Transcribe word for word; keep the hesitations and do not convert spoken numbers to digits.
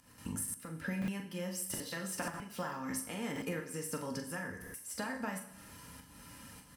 From premium gifts to show-stopping flowers and irresistible desserts. Start by